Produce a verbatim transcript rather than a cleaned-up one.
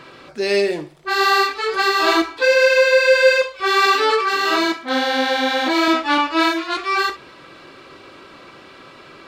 Te...